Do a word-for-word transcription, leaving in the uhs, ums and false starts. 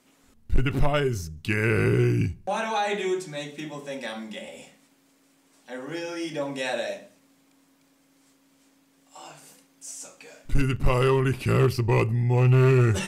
PewDiePie is gay. What do I do to make people think I'm gay? I really don't get it. Oh, it's so good. PewDiePie only cares about money.